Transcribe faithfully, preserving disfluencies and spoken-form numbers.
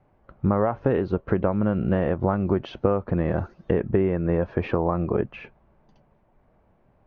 Marathi is a predominant native language spoken here, it being the official language.